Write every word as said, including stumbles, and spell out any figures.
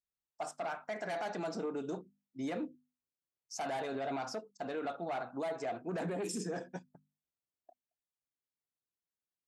Pas praktek ternyata cuma suruh duduk, diem, sadari udara masuk, sadari udah keluar, dua jam, udah beres.